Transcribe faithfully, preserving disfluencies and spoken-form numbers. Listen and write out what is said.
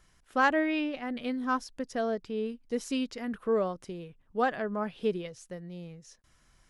Flattery and inhospitality, deceit and cruelty, what are more hideous than these?